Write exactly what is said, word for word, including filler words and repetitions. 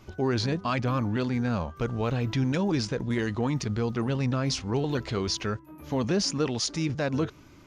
Or is it? I don't really know. But what I do know is that we are going to build a really nice roller coaster for this little Steve that look